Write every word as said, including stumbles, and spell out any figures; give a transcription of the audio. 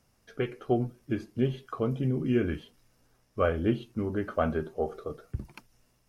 Spektrum ist nicht kontinuierlich, weil Licht nur gequantet auftritt.